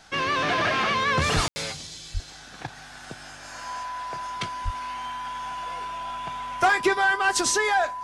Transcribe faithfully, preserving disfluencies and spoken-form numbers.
Thank you very much. I'll see you.